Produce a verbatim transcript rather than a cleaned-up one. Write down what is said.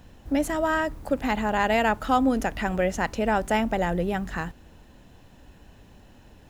ไม่ทราบว่าคุณแพทาราได้รับข้อมูลจากทางบริษัทที่เราแจ้งไปแล้วหรือยังคะ